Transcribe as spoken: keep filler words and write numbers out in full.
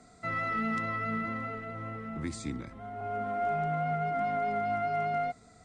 Visine.